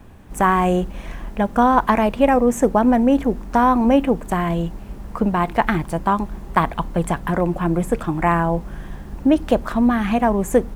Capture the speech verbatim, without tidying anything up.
ใจแล้วก็อะไรที่เรารู้สึกว่ามันไม่ถูกต้องไม่ถูกใจคุณบาสก็อาจจะต้องตัดออกไปจากอารมณ์ความรู้สึกของเราไม่เก็บเข้ามาให้เรารู้สึก